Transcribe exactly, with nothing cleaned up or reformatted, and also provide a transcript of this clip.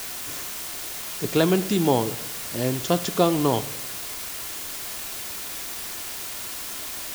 the Clementi Mall, and Choa Chu Kang North.